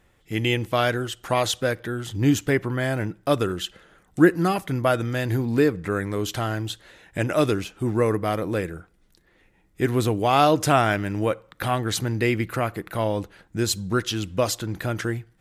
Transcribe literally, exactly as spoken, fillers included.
Indian fighters, prospectors, newspapermen, and others, written often by the men who lived during those times and others who wrote about it later. It was a wild time in what Congressman Davy Crockett called this britches-bustin' country.